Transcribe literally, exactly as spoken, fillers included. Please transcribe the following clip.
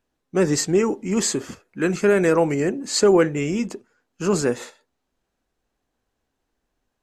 Ma d isem-iw Yusef, llan kra n Irumyen ssawalen-iyi-d Joseph.